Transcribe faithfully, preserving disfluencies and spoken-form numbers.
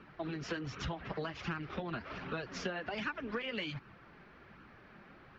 Tomlinson's top left-hand corner, but uh, they haven't really